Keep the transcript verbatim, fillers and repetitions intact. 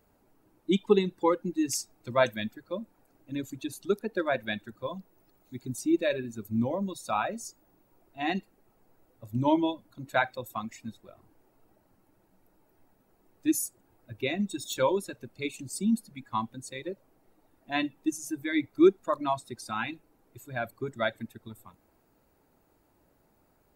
Equally important is the right ventricle. And if we just look at the right ventricle, we can see that it is of normal size and of normal contractile function as well. This, again, just shows that the patient seems to be compensated, and this is a very good prognostic sign if we have good right ventricular function.